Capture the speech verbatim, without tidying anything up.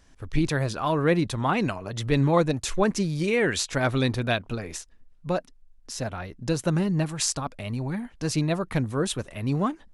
for Peter has already, to my knowledge, been more than twenty years travelling to that place. But, said I, does the man never stop anywhere? Does he never converse with anyone?